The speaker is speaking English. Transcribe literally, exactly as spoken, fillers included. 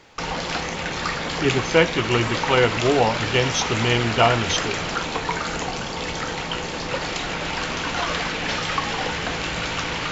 It effectively declared war against the Ming dynasty.